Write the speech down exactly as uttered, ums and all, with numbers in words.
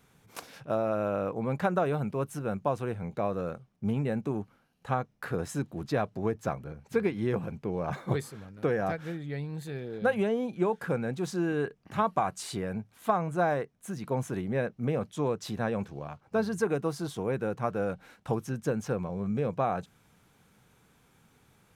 呃，我们看到有很多资本报酬率很高的，明年度它可是股价不会涨的，这个也有很多啊。为什么呢？对啊，它的原因是那原因有可能就是他把钱放在自己公司里面，没有做其他用途啊。但是这个都是所谓的他的投资政策嘛，我们没有办法